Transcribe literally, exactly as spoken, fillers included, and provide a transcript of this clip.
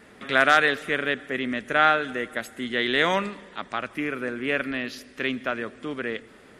Declarar el cierre perimetral de Castilla y León a partir del viernes treinta de octubre